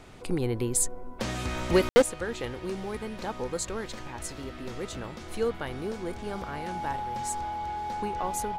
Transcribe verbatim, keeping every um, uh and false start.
communities. With this version, we more than double the storage capacity of the original, fueled by new lithium-ion batteries. We also